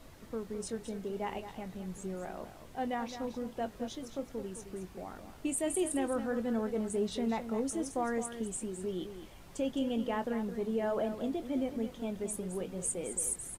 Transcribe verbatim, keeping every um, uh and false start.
for research and data at Campaign Zero, a national group that pushes for police reform. He says he's never heard of an organization that goes as far as Casey Lee, taking and gathering video and independently canvassing witnesses.